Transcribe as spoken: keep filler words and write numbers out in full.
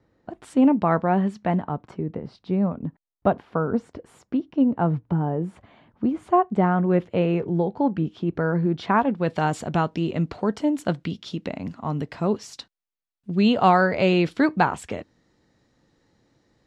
What Santa Barbara has been up to this June. But first, speaking of buzz, we sat down with a local beekeeper who chatted with us about the importance of beekeeping on the coast. We are a fruit basket.